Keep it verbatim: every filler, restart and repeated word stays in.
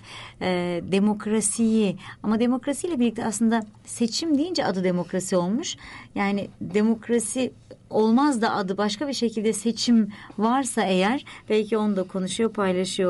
e, demokrasiyi, ama demokrasiyle birlikte aslında seçim deyince adı demokrasi olmuş. Yani demokrasi olmaz da adı başka bir şekilde seçim varsa eğer, belki onu da konuşuyor, paylaşıyor